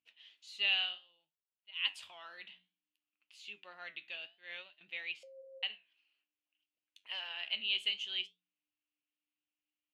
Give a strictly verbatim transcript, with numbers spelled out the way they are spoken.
So, that's hard. Super hard to go through and very sad. Uh, and he essentially